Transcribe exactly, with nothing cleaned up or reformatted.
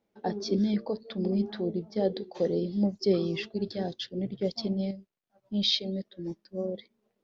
akeneye ko tumwitura ibyo yadukoreye nk'umubyeyi. ijwi ryacu niryo akeneye nk'ishimwe. tumutore